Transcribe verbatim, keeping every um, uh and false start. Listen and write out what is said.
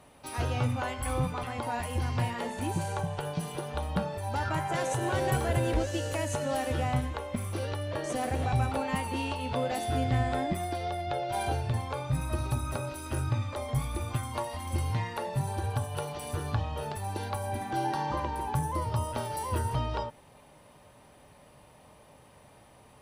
Ayah Ivano, Mama Ifai, Mama Aziz, Bapak Casmana bareng Ibu Tika keluarga, sareng Bapak Munadi, Ibu Rastina.